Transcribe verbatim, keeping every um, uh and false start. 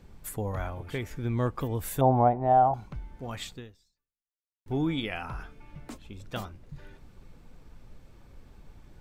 Four hours. Okay, through the miracle of film right now. Watch this. Booyah. She's done.